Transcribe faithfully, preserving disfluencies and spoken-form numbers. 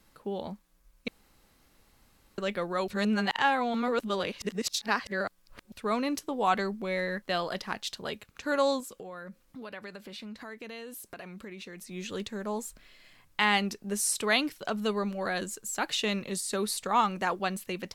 Cool. Like a rope, and then the aroma with the shatter thrown into the water where they'll attach to like turtles or whatever the fishing target is, but I'm pretty sure it's usually turtles. And the strength of the remora's suction is so strong that once they've